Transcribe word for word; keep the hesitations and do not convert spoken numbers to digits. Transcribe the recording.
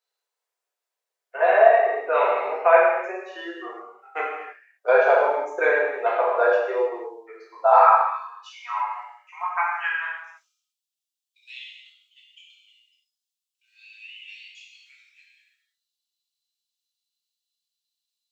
É, então, não faz muito sentido. Eu achava muito estranho que na faculdade que eu, que eu estudava, tinha, um- tinha uma casa de alimentação.